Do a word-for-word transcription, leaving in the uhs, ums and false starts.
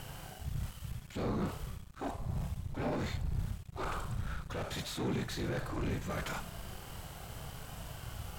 Sorge, glaube ich. Klapp sie zu, leg sie weg und leg weiter.